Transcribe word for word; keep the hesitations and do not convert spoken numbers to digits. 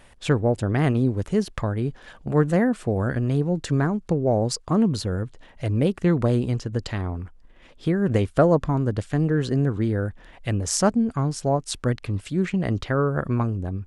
Sir Walter Manny, with his party, were therefore enabled to mount the walls unobserved and make their way into the town. Here they fell upon the defenders in the rear, and the sudden onslaught spread confusion and terror among them.